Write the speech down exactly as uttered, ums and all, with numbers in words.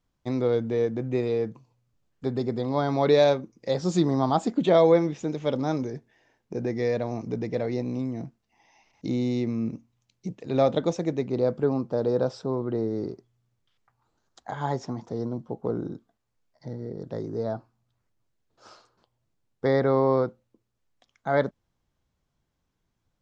Desde, desde, desde que tengo memoria, eso sí, mi mamá sí escuchaba buen Vicente Fernández desde que era, un- desde que era bien niño. Y, mm, y t- la otra cosa que te quería preguntar era sobre, ay, se me está yendo un poco el- eh, la idea, pero, a ver,